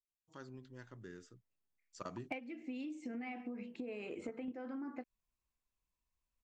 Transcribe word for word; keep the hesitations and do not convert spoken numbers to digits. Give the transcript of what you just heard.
faz muito minha cabeça, sabe? É difícil, né? Porque você tem toda uma